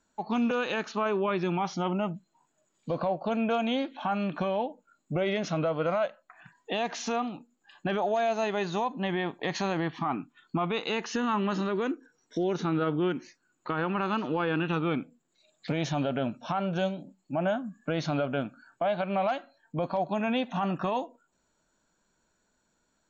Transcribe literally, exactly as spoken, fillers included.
खोन्दो x by y जों मा सानजाबोनो बोखाव खोन्दोनि फानखौ ब्रै जों सानजाबो दाना x जों नैबे y आ जाहैबाय जब नैबे x आ जाहैबाय फान माबे x जों आं मा सानजाबगोन फोर सानजाबगोन गाहायाव मा थागोन y आनो थागोन ब्रै सानजाबदों फानजों माने ब्रै सानजाबदों बाहाय खादों नालाय बोखाव खोन्दोनि फानखौ